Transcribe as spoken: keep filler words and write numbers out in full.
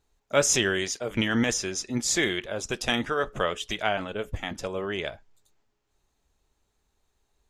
A series of near misses ensued as the tanker approached the island of Pantelleria.